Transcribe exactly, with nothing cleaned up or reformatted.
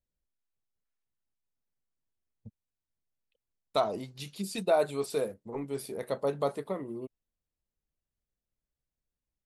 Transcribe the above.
Tá, e de que cidade você é? Vamos ver se é capaz de bater com a minha.